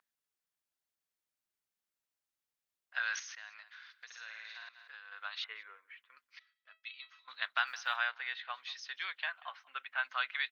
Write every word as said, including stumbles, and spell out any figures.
Evet, yani, mesela geçen, eee, ben şey görmüştüm. Ya, bir influen ya, ben mesela hayata geç kalmış hissediyorken aslında bir tane takip